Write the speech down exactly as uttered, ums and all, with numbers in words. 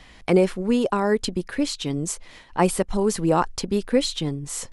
And if we are to be Christians, I suppose we ought to be Christians.